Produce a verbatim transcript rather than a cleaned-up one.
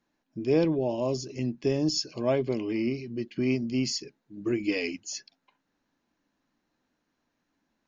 There was intense rivalry between these brigades.